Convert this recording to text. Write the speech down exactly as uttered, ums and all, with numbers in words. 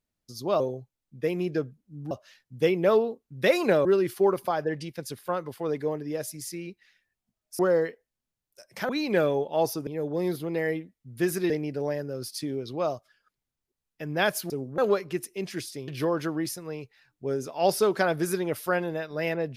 as well. They need to, they know, they know really fortify their defensive front before they go into the S E C, where kind of we know also that, you know, Williams-Nwaneri visited, they need to land those two as well. And that's what gets interesting. Georgia recently was also kind of visiting a friend in Atlanta.